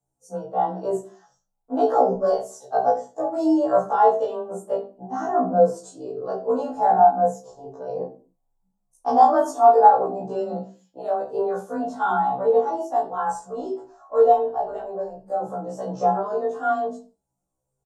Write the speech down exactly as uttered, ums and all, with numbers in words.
me then is make a list of like three or five things that matter most to you. Like, what do you care about most deeply? And then let's talk about what you did, you know, in your free time, or even how you spent last week, or then like then we really go from just in general your time